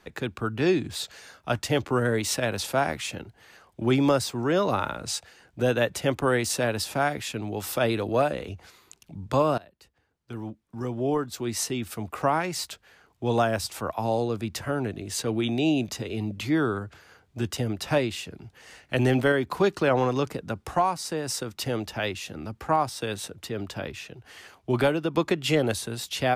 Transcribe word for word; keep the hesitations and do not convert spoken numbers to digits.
that could produce a temporary satisfaction, we must realize that that temporary satisfaction will fade away, but the rewards we see from Christ will last for all of eternity. So we need to endure the temptation. And then very quickly, I want to look at the process of temptation, the process of temptation. We'll go to the book of Genesis, chapter